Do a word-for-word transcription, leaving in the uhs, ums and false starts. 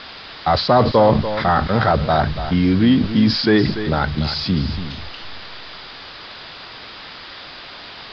asatọ ha nhata iri ise na isii.